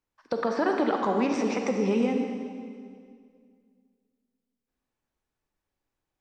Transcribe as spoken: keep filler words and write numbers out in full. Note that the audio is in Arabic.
تكاثرت الأقاويل في الحتة دي هي.